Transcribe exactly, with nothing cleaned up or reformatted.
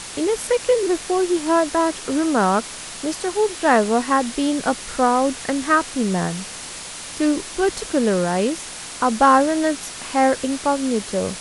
In a second before he heard that remark, Mister Hoopdriver had been a proud and happy man. To particularize, a baronet's hair incognito,